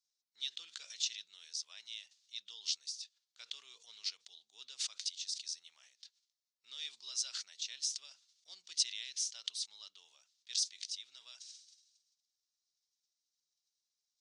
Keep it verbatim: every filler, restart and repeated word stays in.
Не только очередное звание и должность, которую он уже полгода фактически занимает. Но и в глазах начальства он потеряет статус молодого, перспективного